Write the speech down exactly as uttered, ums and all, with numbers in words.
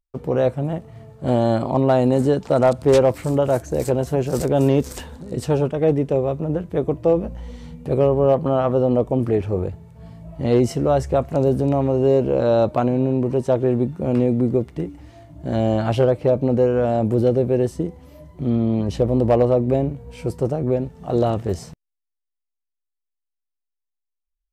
পরে এখানে অনলাইনে যে তারা পের অপশনটা রাখছে, এখানে ছয়শো টাকা নেট, এই ছয়শো টাকায় দিতে হবে আপনাদের, পে করতে হবে। পে করার পর আপনার আবেদনটা কমপ্লিট হবে। এই ছিল আজকে আপনাদের জন্য আমাদের পানি উন্নয়ন বোর্ডের চাকরির নিয়োগ বিজ্ঞপ্তি। আশা রাখি আপনাদের বোঝাতে পেরেছি। সে পর্যন্ত ভালো থাকবেন, সুস্থ থাকবেন। আল্লাহ হাফেজ।